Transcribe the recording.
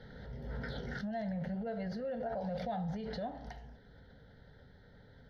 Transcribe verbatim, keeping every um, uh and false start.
Unaona nimevurugua vizuri mpaka umekuwa mzito.